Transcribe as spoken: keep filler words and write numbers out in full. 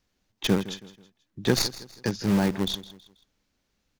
church just as the night was